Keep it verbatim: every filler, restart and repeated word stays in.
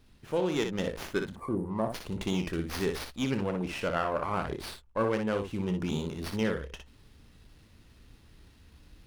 He fully admits that the crew must continue to exist even when we shut our eyes, or when no human being is near it.